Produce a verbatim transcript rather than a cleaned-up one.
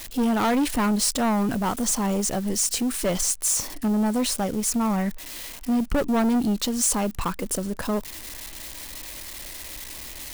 He had already found a stone about the size of his two fists, and another slightly smaller, and had put one in each of the side pockets of the coat.